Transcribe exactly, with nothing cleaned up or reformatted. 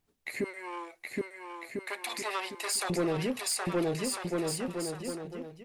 que, que, que, que toutes les vérités sont bon à dire, bon à dire, bon à dire, bon à dire, bon à dire.